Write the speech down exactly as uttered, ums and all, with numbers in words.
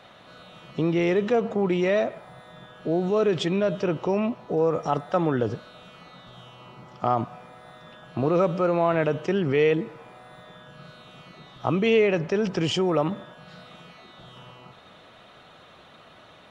இங்கே இருக்கக்கூடிய ஒவ்வொரு சின்னத்திற்கும் ஓர் அர்த்தம் உள்ளது. ஆம், முருகப்பெருமானிடத்தில் வேல், அம்பிகையிடத்தில் திரிசூலம்,